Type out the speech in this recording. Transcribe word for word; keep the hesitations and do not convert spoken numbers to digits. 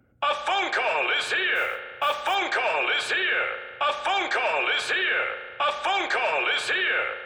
A phone call is here! A phone call is here! A phone call is here! A phone call is here!